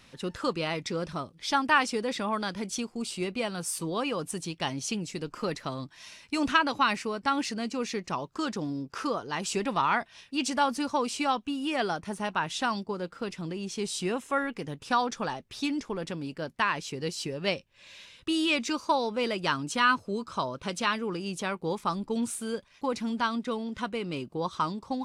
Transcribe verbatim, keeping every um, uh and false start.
就特别爱折腾。上大学的时候呢，他几乎学遍了所有自己感兴趣的课程。用他的话说，当时呢就是找各种课来学着玩，一直到最后需要毕业了，他才把上过的课程的一些学分给他挑出来，拼出了这么一个大学的学位。毕业之后，为了养家糊口，他加入了一家国防公司。过程当中，他被美国航空